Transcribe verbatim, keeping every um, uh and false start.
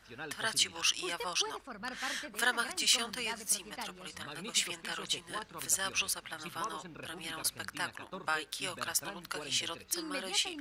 Racibórz i Jaworzno. W ramach dziesiątej edycji Metropolitalnego Święta Rodziny w Zabrzu zaplanowano premierę spektaklu Bajki o krasnoludkach i sierotce Marysi.